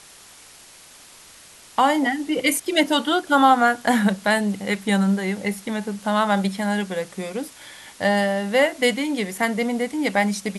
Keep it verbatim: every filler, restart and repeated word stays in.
Aynen bir eski metodu tamamen ben hep yanındayım. Eski metodu tamamen bir kenara bırakıyoruz. Ee, ve dediğin gibi sen demin dedin ya ben işte